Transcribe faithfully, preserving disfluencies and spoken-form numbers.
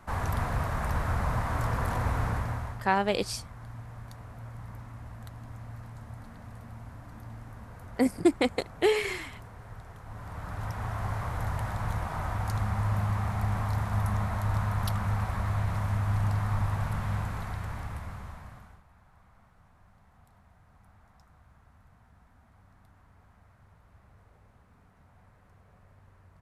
Kahve iç.